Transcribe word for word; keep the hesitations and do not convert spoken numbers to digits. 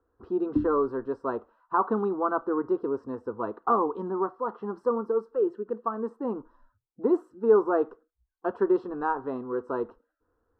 competing shows are just like, how can we one-up the ridiculousness of like, oh, in the reflection of so-and-so's face, we could find this thing. This feels like a tradition in that vein where it's like,